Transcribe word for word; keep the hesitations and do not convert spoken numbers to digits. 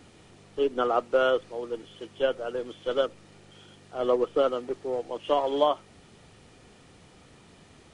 سيدنا العباس مولى السجاد عليهم السلام. أهلا وسهلا بكم. ما شاء الله